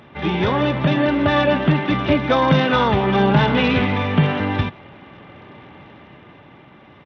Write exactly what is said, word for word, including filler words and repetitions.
The only thing that matters is to keep going on. All I need